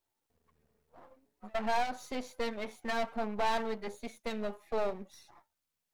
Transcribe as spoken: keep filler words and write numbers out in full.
The house system is now combined with the system of forms.